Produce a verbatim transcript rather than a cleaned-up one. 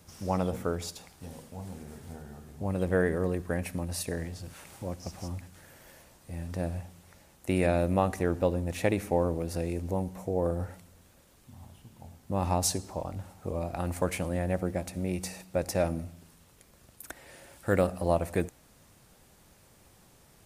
one of the first. Yeah, one of the very early. One of the very early branch monasteries of Wat Pah Pong. And uh, the uh, monk they were building the chetty for was a Longpo Mahasupon, who uh, unfortunately I never got to meet, but um, heard a, a lot of good